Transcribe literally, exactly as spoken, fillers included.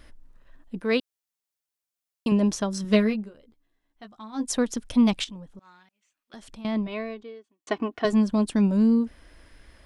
A great themselves very good, have odd sorts of connection with lies, left-hand marriages, and second cousins once removed.